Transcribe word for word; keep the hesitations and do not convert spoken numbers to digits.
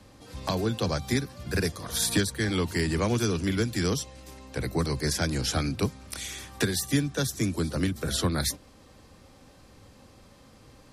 ha vuelto a batir récords. Y es que en lo que llevamos de dos mil veintidós, te recuerdo que es año santo, trescientas cincuenta mil personas